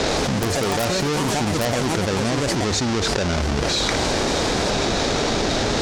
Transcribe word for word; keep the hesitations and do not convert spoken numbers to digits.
des d'Euràsia fins a Àfrica del Nord i les illes Canàries.